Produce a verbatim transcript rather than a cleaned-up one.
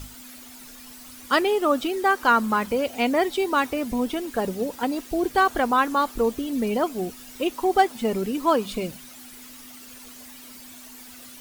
અને રોજિંદા કામ માટે એનર્જી માટે ભોજન કરવું અને પૂરતા પ્રમાણમાં પ્રોટીન મેળવવું એ ખૂબ જ જરૂરી હોય છે.